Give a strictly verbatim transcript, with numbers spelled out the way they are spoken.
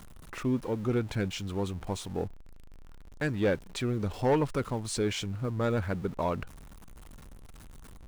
truth or good intentions was impossible. And yet, during the whole of their conversation, her manner had been odd.